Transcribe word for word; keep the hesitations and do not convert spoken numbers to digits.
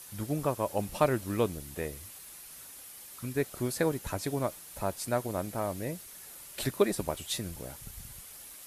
누군가가 언파를 눌렀는데 근데 그 세월이 다 지고 나, 다 지나고 난 다음에 길거리에서 마주치는 거야.